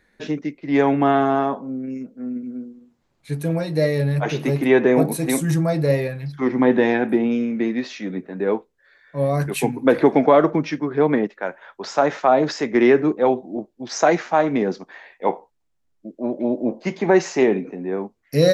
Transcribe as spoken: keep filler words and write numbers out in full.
a gente cria uma, um, um- Já tem uma ideia, né? a gente Vai que- cria daí Pode um, ser que tem- surja uma ideia, né? surge uma ideia bem, bem do estilo, entendeu? Eu, con- Ótimo, mas que eu cara. concordo contigo realmente, cara. O sci-fi, o segredo é o, o, o sci-fi mesmo. É o, o, o, o que que vai ser, entendeu?